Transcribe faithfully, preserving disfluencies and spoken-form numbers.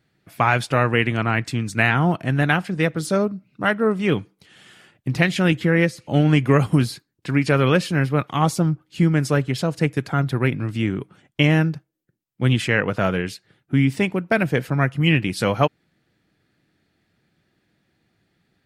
five-star rating on iTunes now, and then after the episode, write a review. Intentionally Curious only grows to reach other listeners when awesome humans like yourself take the time to rate and review, and when you share it with others who you think would benefit from our community. So help